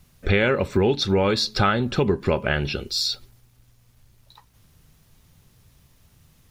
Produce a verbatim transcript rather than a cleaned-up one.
a pair of Rolls-Royce Tyne turboprop engines.